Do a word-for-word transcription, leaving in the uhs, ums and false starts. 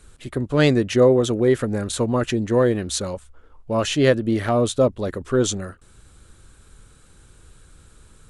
He complained that Joe was away from them so much enjoying himself, while she had to be housed up like a prisoner.